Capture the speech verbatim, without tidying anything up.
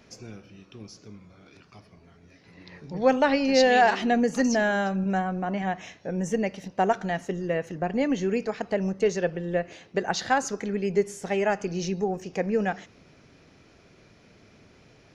في تونس تم ايقافهم يعني؟ والله احنا مازلنا معناها مازلنا كيف انطلقنا في في البرنامج يريدوا حتى المتاجره بالاشخاص وكل الوليدات الصغيرات اللي يجيبوهم في كاميونه